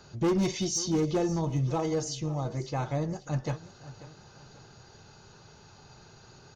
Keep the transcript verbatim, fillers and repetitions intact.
bénéficie également d'une variation avec la reine interposée.